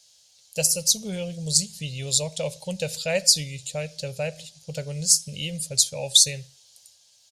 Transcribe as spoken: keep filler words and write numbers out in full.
Das dazugehörige Musikvideo sorgte aufgrund der Freizügigkeit der weiblichen Protagonisten ebenfalls für Aufsehen.